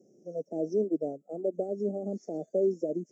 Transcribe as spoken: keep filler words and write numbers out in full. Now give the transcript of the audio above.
تزیین بودند، اما بعضی ها هم سقف‌های ظریف